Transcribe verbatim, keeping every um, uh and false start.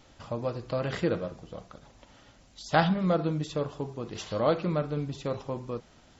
انتخابات تاریخی را برگزار کردند. سهم مردم بسیار خوب بود، اشتراک مردم بسیار خوب بود.